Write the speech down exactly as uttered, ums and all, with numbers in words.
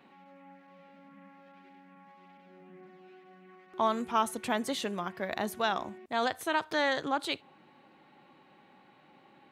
on past the transition marker as well. Now let's set up the logic.